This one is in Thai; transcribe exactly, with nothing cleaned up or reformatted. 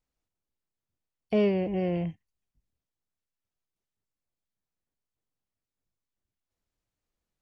เออเออ